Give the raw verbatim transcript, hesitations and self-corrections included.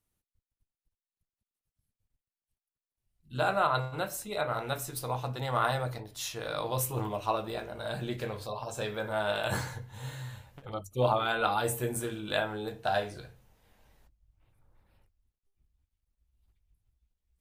لا انا عن نفسي انا عن نفسي بصراحه الدنيا معايا ما كانتش واصله للمرحله دي، يعني انا اهلي كانوا بصراحه سايبينها مفتوحه بقى، لو عايز تنزل اعمل اللي انت عايزه.